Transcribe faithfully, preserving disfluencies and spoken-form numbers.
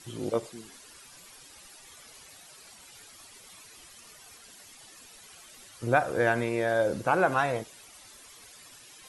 لطيف. لا يعني آه، بتعلق معايا يعني.